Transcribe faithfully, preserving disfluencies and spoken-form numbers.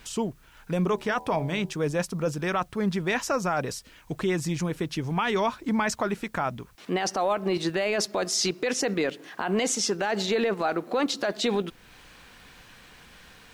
Sul lembrou que, atualmente, o Exército Brasileiro atua em diversas áreas, o que exige um efetivo maior e mais qualificado. Nesta ordem de ideias, pode-se perceber a necessidade de elevar o quantitativo do